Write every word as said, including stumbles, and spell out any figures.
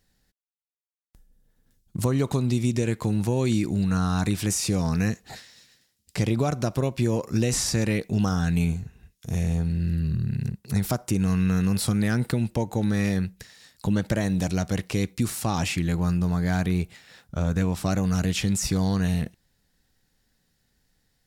Voglio condividere con voi una riflessione che riguarda proprio l'essere umani. Ehm, infatti non, non so neanche un po' come, come prenderla, perché è più facile quando magari eh, devo fare una recensione